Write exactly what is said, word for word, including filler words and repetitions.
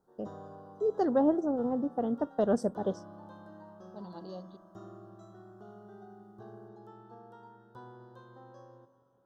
Sí, sí, tal vez el sazón es diferente, pero se parece. Bueno, María, yo